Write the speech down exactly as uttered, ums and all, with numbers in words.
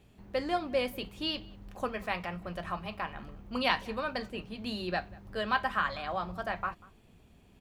เป็นเรื่องเบสิกที่คนเป็นแฟนกันควรจะทำให้กันอ่ะมึงมึงอยากคิดว่ามันเป็นสิ่งที่ดีแบบเกินมาตรฐานแล้วอ่ะมึงเข้าใจปะ